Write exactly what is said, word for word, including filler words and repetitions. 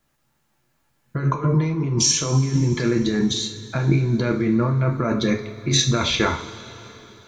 Her codename in Soviet intelligence and in the Venona project is Dasha.